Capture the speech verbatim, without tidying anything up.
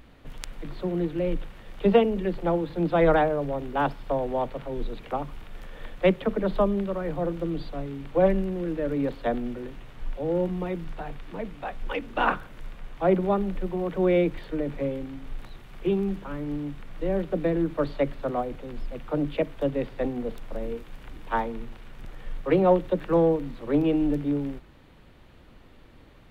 It's soon as late. 'Tis endless now since I or e'er one last saw Waterhouse's clock. They took it asunder, I heard them sigh. When will they reassemble it? Oh, my back, my back, my back. I'd want to go to Aixley Pains. Ping, pang, there's the bell for sexolitis. At Concepta they send the spray. Pang. Ring out the clothes, ring in the dew.